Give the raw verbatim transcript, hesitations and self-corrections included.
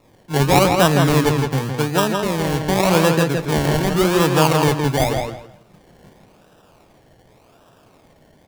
There's a lot of stuff in many different things. So one thing is, I want to look at this, and let me do a little demo with you guys.